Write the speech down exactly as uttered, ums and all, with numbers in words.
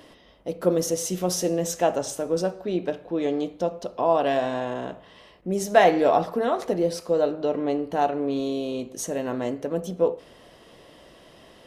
È come se si fosse innescata sta cosa qui, per cui ogni tot ore mi sveglio. Alcune volte riesco ad addormentarmi serenamente, ma tipo